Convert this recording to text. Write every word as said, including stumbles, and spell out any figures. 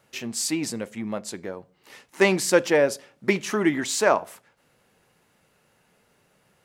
season a few months ago. Things such as be true to yourself,